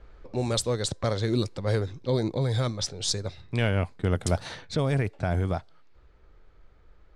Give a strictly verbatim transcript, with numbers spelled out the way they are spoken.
Mun mielestä oikeasti pärjäsin yllättävän hyvin. Olin, olin hämmästynyt siitä. Joo, joo, kyllä, kyllä. Se on erittäin hyvä.